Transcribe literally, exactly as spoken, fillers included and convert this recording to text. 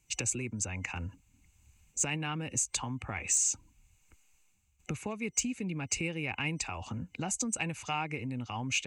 das Leben sein kann. Sein Name ist Tom Price. Bevor wir tief in die Materie eintauchen, lasst uns eine Frage in den Raum stellen.